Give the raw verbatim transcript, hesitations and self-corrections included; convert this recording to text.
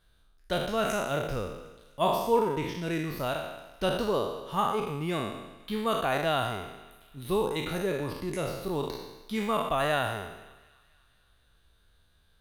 तत्त्वाचा अर्थ ऑक्सफोर्ड डिक्शनरीनुसार तत्त्व हा एक नियम किंवा कायदा आहे जो एखाद्या गोष्टीचा स्रोत किंवा पाया आहे.